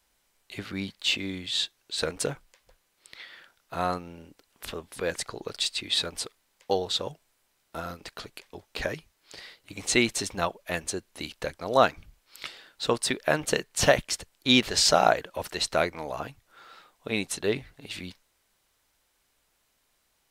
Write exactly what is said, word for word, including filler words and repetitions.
if we choose center, and for vertical let's choose center also, and click OK, you can see it has now entered the diagonal line. So to enter text either side of this diagonal line, all you need to do is you